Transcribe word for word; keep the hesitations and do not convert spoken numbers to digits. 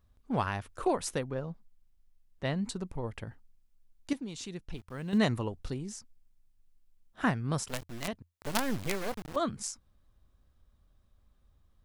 Why, of course they will. Then to the porter. Give me a sheet of paper and an envelope, please. I must let Ned know that I'm here at once.